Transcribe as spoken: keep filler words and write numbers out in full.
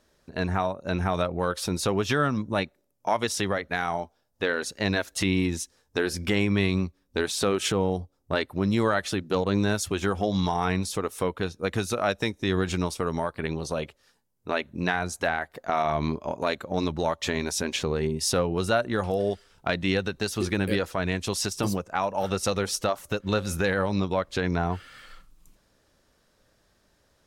and how and how that works. And so was your, like, obviously right now there's N F Ts, there's gaming, there's social. Like, when you were actually building this, was your whole mind sort of focused? Like, because I think the original sort of marketing was like, like NASDAQ, um, like on the blockchain essentially. So was that your whole idea, that this was going to be a financial system without all this other stuff that lives there on the blockchain now?